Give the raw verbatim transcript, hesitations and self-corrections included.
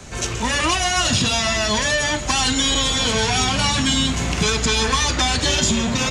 owó ẹ̀ṣẹ̀ ó pa ní ìwà ara mi tètè wá gba Jésù kó.